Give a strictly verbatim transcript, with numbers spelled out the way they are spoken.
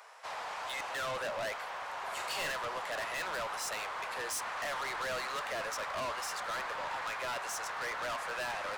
you know that, like, you can't ever look at a handrail the same, because every rail you look at is like, oh, this is grindable, oh my god, this is a great rail for that, or